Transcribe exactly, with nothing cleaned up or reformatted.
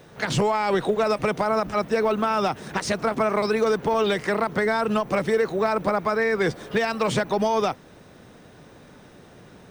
Suave, jugada preparada para Thiago Almada, hacia atrás para Rodrigo de Paul, le querrá pegar, no, prefiere jugar para Paredes. Leandro se acomoda.